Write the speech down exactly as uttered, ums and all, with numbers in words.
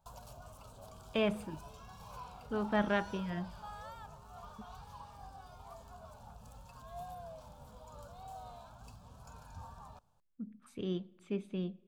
Eso, súper rápido. Sí, sí, sí.